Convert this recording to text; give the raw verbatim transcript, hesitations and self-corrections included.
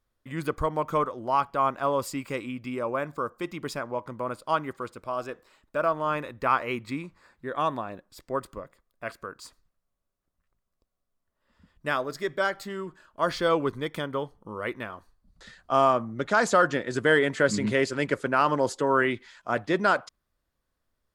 Use the promo code LOCKEDON, L O C K E D O N, for a fifty percent welcome bonus on your first deposit. bet online dot a g, your online sportsbook experts. Now, let's get back to our show with Nick Kendall right now. Um, Mekhi Sargent is a very interesting mm-hmm. case. I think a phenomenal story. Uh, did not